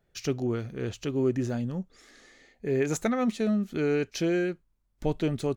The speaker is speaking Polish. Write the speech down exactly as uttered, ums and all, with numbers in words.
szczegóły, szczegóły designu. Zastanawiam się, czy po tym, co